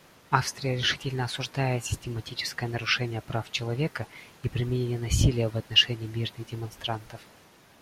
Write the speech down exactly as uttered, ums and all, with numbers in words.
Австрия решительно осуждает систематическое нарушение прав человека и применение насилия в отношении мирных демонстрантов.